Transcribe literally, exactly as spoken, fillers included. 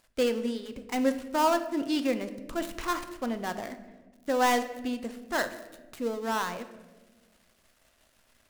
They lead, and with frolicsome eagerness push past one another, so as to be the first to arrive.